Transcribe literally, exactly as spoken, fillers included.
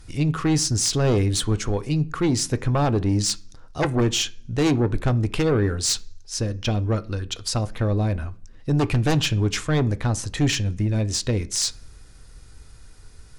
increase in slaves, which will increase the commodities of which they will become the carriers, said John Rutledge of South Carolina, in the convention which framed the Constitution of the United States.